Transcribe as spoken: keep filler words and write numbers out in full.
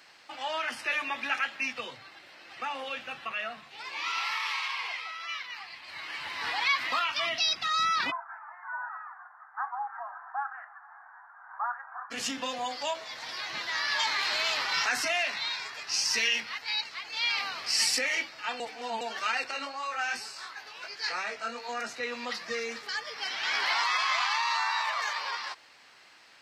Kung oras kayo maglakad dito, ma-hold up ba kayo? Bakit? Ang Hong Kong, bakit? Bakit progresibo ang Hong Kong? Kasi safe. Safe ang Hong Kong. Kahit anong oras, kahit anong oras kayong mag-date,